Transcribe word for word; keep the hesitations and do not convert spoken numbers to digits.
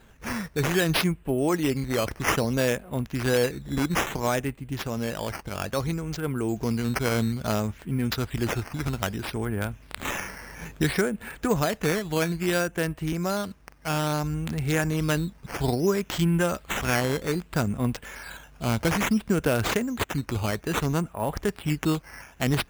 Das ist ein Symbol irgendwie auch die Sonne und diese Lebensfreude, die die Sonne ausstrahlt, auch in unserem Logo und in, unserem, äh, in unserer Philosophie von Radio Soul, ja. Ja, schön. Du, heute wollen wir dein Thema ähm, hernehmen, frohe Kinder, freie Eltern. Und äh, das ist nicht nur der Sendungstitel heute, sondern auch der Titel eines